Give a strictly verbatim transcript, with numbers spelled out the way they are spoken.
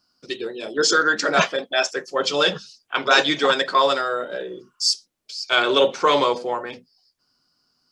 be doing. Yeah, your surgery turned out fantastic. Fortunately, I'm glad you joined the call and are a, a little promo for me.